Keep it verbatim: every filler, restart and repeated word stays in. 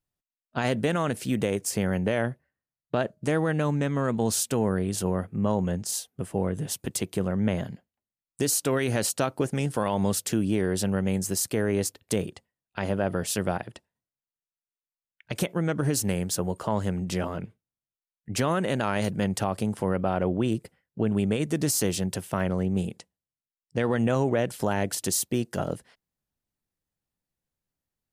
I had been on a few dates here and there, but there were no memorable stories or moments before this particular man. This story has stuck with me for almost two years and remains the scariest date I have ever survived. I can't remember his name, so we'll call him John. John and I had been talking for about a week when we made the decision to finally meet. There were no red flags to speak of.